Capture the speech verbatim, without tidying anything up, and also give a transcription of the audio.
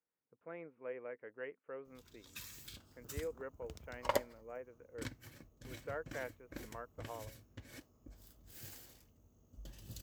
The plains lay like a great frozen sea, congealed ripples shining in the light of the earth, with dark patches to mark the hollows.